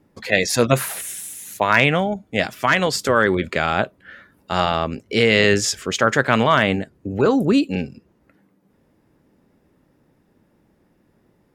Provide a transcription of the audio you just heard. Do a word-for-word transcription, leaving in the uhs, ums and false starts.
Okay, so the final, yeah, final story we've got um, is for Star Trek Online, Wil Wheaton.